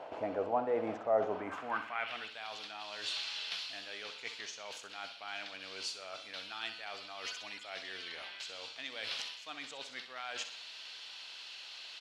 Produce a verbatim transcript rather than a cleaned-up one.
Again, because one day these cars will be four and five hundred thousand dollars, and uh, you'll kick yourself for not buying it when it was, uh, you know, nine thousand dollars twenty-five years ago. So anyway, Fleming's Ultimate Garage.